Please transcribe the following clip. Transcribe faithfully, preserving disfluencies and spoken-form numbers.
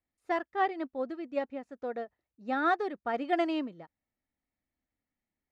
സർക്കാരിന് പൊതുവിദ്യാഭ്യാസത്തോട് യാതൊരു പരിഗണനയുമില്ല.